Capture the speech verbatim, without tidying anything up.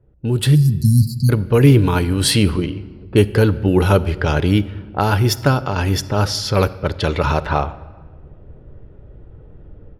مجھے دیکھ کر بڑی مایوسی ہوئی کہ کل بوڑھا بھکاری آہستہ آہستہ سڑک پر چل رہا تھا۔